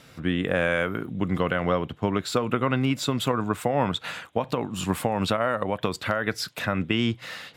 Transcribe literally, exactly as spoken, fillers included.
be uh, wouldn't go down well with the public. So they're going to need some sort of reforms. What those reforms are, or what those targets can be,